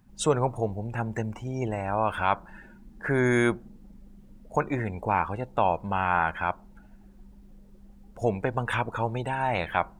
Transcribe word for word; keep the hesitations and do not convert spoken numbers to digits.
ส่วนของผม ผมทำเต็มที่แล้วอะครับ คือคนอื่นกว่าเขาจะตอบมาอะครับ ผมไปบังคับเขาไม่ได้อะครับ